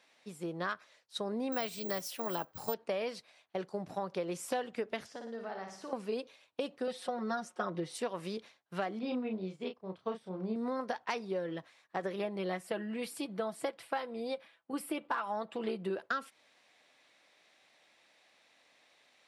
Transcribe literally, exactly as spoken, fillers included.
Zena, son imagination la protège. Elle comprend qu'elle est seule, que personne ne va la sauver et que son instinct de survie va l'immuniser contre son immonde aïeul. Adrienne est la seule lucide dans cette famille où ses parents, tous les deux inf-